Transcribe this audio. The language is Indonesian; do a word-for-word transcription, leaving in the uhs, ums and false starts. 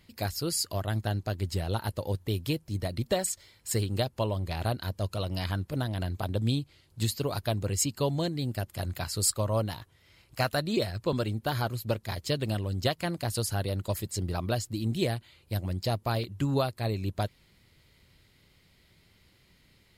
Kasus orang tanpa gejala atau O T G tidak dites, sehingga pelonggaran atau kelengahan penanganan pandemi justru akan berisiko meningkatkan kasus corona. Kata dia, pemerintah harus berkaca dengan lonjakan kasus harian covid sembilan belas di India yang mencapai dua kali lipat.